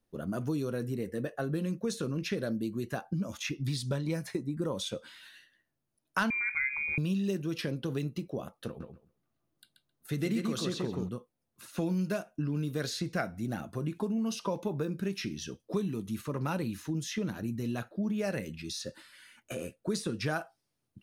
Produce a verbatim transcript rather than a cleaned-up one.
Ora, ma voi ora direte, beh, almeno in questo non c'era ambiguità. No, ci, vi sbagliate di grosso. Anno milleduecentoventiquattro. Federico, Federico secondo fonda l'Università di Napoli con uno scopo ben preciso, quello di formare i funzionari della Curia Regis. E questo già